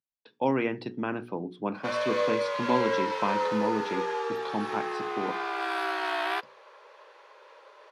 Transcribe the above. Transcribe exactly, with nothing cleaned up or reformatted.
oriented manifolds, one has to replace cohomology by cohomology with compact support.